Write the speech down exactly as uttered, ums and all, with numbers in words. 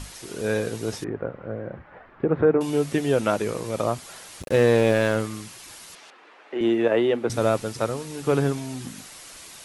eh, es decir, eh, quiero ser un multimillonario, ¿verdad? Eh, y de ahí empezar a pensar, "Mm, ¿cuál es el